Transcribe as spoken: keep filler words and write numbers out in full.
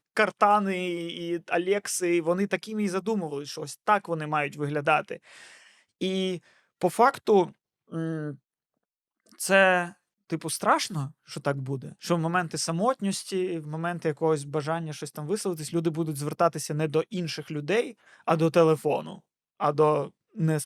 Картани і Алекси, вони такими і задумували, що ось так вони мають виглядати. І по факту це, типу, страшно, що так буде. Що в моменти самотності, в моменти якогось бажання щось там висловитись, люди будуть звертатися не до інших людей, а до телефону, а до не